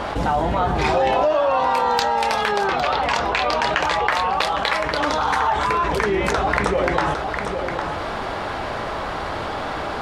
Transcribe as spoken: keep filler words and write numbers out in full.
đầu không ơn